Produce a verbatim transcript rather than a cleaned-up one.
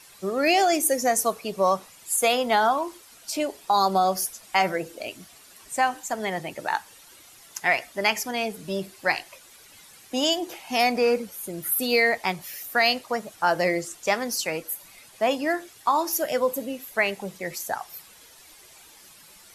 really successful people say no to almost everything. So something to think about. All right, the next one is be frank. Being candid, sincere, and frank with others demonstrates that you're also able to be frank with yourself.